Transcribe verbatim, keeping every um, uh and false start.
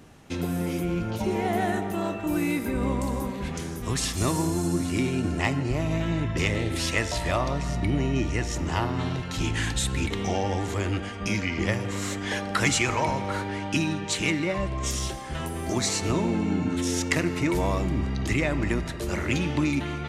Реке поплывешь. Уснули на небе все звездные знаки. Спит овен и лев, козерог и телец. Уснул скорпион, дремлют рыбы